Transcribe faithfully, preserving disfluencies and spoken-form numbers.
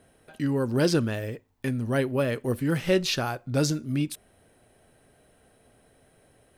your resume in the right way, or if your headshot doesn't meet